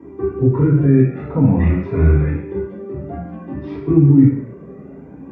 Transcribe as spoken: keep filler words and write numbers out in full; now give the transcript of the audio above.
ukryty w komorze celnej. Spróbuj